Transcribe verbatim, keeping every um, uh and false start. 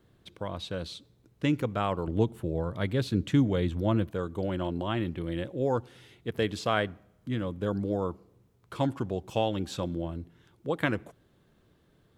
process think about or look for, I guess in two ways. One, if they're going online and doing it, or if they decide, you know, they're more comfortable calling someone, what kind of